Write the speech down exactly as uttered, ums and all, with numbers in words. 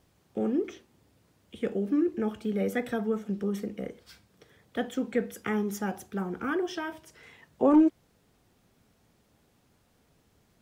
und hier oben noch die Lasergravur von Bose und Elle. Dazu gibt es einen Satz blauen Aluschafts und